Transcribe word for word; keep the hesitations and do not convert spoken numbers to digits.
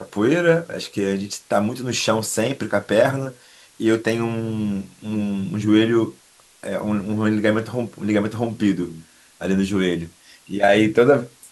capoeira, acho que a gente está muito no chão sempre com a perna, e eu tenho um, um, um joelho, é, um, um ligamento, romp- um ligamento rompido ali no joelho. E aí toda,